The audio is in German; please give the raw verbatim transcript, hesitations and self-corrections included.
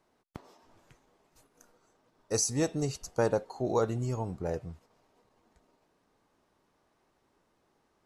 Es wird nicht bei der Koordinierung bleiben.